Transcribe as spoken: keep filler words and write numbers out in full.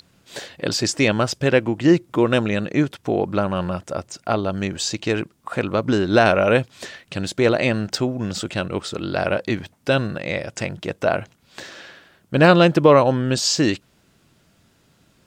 El Sistemas pedagogik går nämligen ut på bland annat att alla musiker själva blir lärare. Kan du spela en ton så kan du också lära ut den, är tänket där. Men det handlar inte bara om musik.